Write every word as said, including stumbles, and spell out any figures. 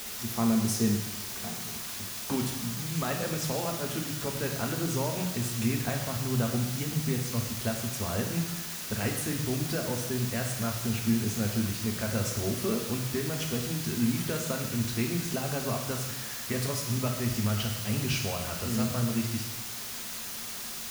Sie fahren ein bisschen klein. Gut, mein M S V hat natürlich komplett andere Sorgen. Es geht einfach nur darum, irgendwie jetzt noch die Klasse zu halten. dreizehn Punkte aus den ersten achtzehn Spielen ist natürlich eine Katastrophe und dementsprechend lief das dann im Trainingslager so ab, dass jetzt Thorsten Hübach die Mannschaft eingeschworen hat. Das mhm. hat man richtig